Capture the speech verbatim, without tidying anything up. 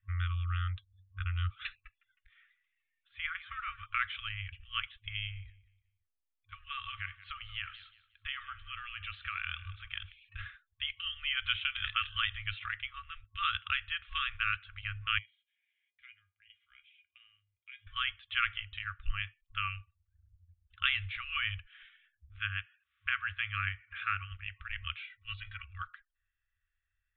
metal around. I don't know. See, I sort of actually liked the... Well, okay, so yes, they are literally just sky islands again. The only addition is that lightning is striking on them, but I did find that to be a nice kind of refresh. Um, I liked, Jackie, to your point, though, I enjoyed that everything I had on me pretty much wasn't going to work.